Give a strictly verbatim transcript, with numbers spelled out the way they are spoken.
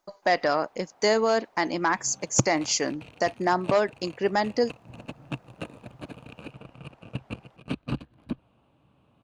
work better if there were an Emacs extension that numbered incremental